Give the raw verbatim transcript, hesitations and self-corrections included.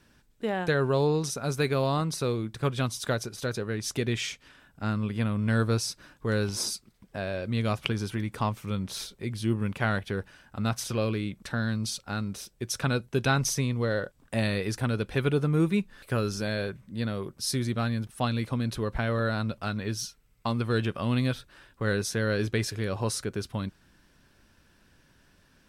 yeah. their roles as they go on. So Dakota Johnson starts starts out very skittish and, you know, nervous, whereas uh, Mia Goth plays this really confident, exuberant character, and that slowly turns, and it's kind of the dance scene where uh, is kind of the pivot of the movie, because uh, you know, Susie Banion's finally come into her power and and is on the verge of owning it, whereas Sarah is basically a husk at this point.